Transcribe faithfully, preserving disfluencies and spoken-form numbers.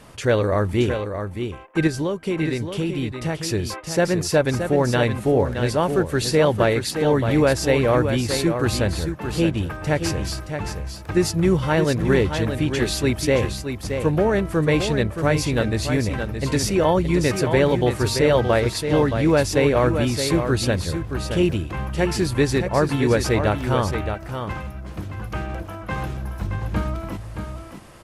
Trailer R V. Trailer R V. It is located it is in Katy, Texas, seven seven four nine four and is offered for sale by Explore U S A R V Supercenter, Katy, Texas. This new Highland Ridge and feature sleeps eight. For more information and pricing on this unit, and to see all units available for sale by Explore U S A R V Supercenter, Katy, Texas, visit R V U S A dot com.